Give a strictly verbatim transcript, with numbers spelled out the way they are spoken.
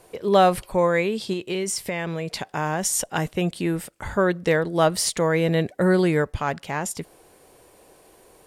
love Corey. He is family to us. I think you've heard their love story in an earlier podcast.